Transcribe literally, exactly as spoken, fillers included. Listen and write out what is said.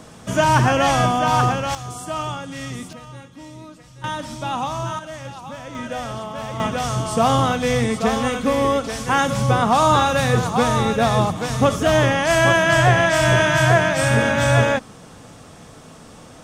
زهرا سالی که نکوست از بهارش پیدا، سالی که نکوست از بهارش پیدا. حسین